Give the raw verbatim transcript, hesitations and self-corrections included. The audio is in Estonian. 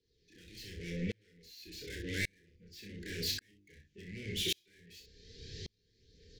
siis reguleerivad need sinu kehasse kõike immuunsüsteemist.